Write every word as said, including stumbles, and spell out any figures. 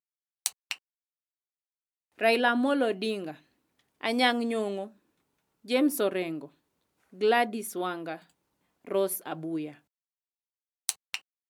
Raila Amolo Odinga, Anyang' Nyong'o, James Orengo, Gladys Wanga, Rose Abuya.